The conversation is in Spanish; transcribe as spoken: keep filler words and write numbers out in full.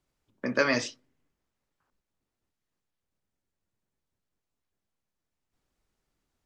Cuéntame así.